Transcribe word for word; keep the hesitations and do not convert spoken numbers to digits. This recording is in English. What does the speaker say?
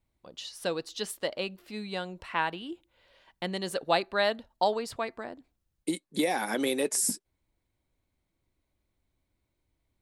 Which so it's just the egg foo young patty, and then is it white bread? Always white bread? Yeah, I mean it's